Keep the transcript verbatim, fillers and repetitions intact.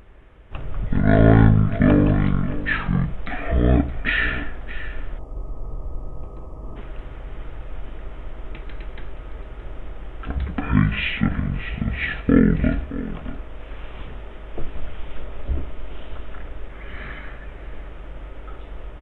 I'm going to touch and paste it into this folder.